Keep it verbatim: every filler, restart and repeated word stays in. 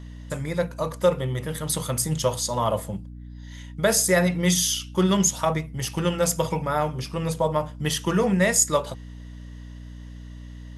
اسمي لك اكتر من مئتين وخمسة وخمسين شخص انا اعرفهم. بس يعني مش كلهم صحابي، مش كلهم ناس بخرج معاهم، مش كلهم ناس بقعد معاهم، مش كلهم ناس لو